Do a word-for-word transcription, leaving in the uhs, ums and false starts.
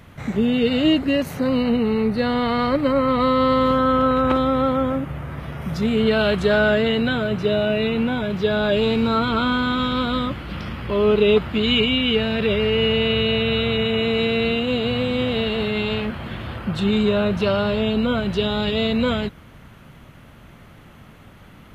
भीग संग जाना, जिया जाए ना जाए ना जाए ना ओरे पिया रे, जिया जाए ना जाए ना।